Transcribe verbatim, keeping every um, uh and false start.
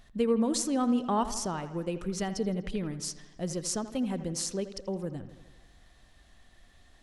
They were mostly on the off side, where they presented an appearance as if something had been slaked over them.